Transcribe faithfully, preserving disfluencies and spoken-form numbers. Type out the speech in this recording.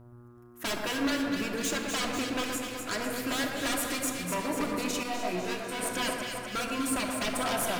Fackelmann विदूषक particles आणि flood plastics बहुउद्देशीय hydrate stock बेगीन सोंपपाचो आसा.